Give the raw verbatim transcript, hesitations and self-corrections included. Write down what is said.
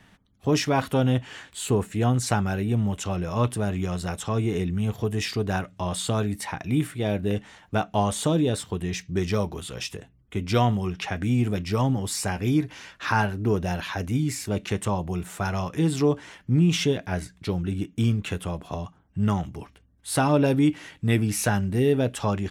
خوشبختانه سفیان ثمره مطالعات و ریاضت‌های علمی خودش رو در آثاری تألیف کرده و آثاری از خودش به جا گذاشته که جامع الکبیر و جامع الصغیر هر دو در حدیث و کتاب الفرائض رو میشه از جمله این کتاب‌ها نام برد. ثعالبی نویسنده و تاریخ